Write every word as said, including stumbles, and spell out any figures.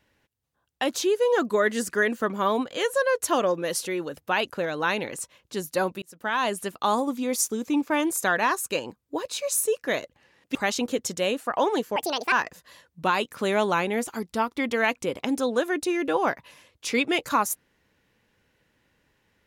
Achieving a gorgeous grin from home isn't a total mystery with Bite Clear aligners. Just don't be surprised if all of your sleuthing friends start asking, "What's your secret?" Impression kit today for only fourteen ninety-five. Bite Clear aligners are doctor-directed and delivered to your door. Treatment costs